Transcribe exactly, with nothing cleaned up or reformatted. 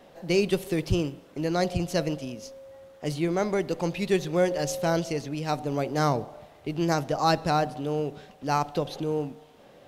the age of thirteen, in the nineteen seventies. As you remember, the computers weren't as fancy as we have them right now. They didn't have the iPads, no laptops, no